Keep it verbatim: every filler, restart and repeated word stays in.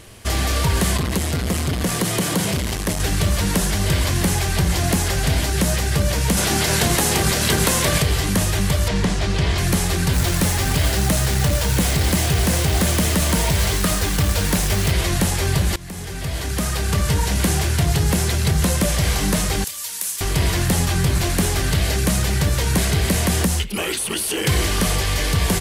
Makes me sick.